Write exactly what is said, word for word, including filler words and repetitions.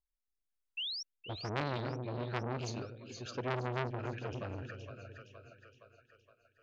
La família vivia a Múrcia i posteriorment viurà a Amsterdam.